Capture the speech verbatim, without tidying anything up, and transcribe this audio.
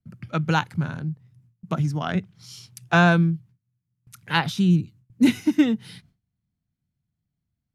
a black man, but he's white, um, actually